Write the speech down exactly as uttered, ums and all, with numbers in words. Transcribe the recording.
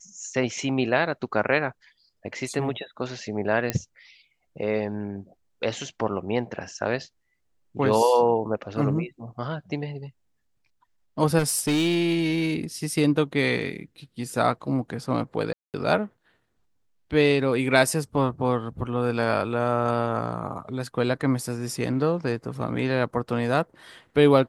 se- similar a tu carrera. Existen Sí, muchas cosas similares. em, Eso es por lo mientras, ¿sabes? pues, Yo me pasó lo ujú. mismo. Ajá, dime, dime. O sea, sí, sí siento que, que quizá como que eso me puede ayudar, pero, y gracias por, por, por lo de la, la, la escuela que me estás diciendo, de tu familia, la oportunidad, pero igual